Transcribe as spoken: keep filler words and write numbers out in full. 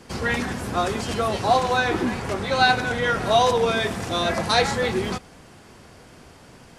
Spring, uh, you should go all the way from Neal Avenue here, all the way uh, to High Street.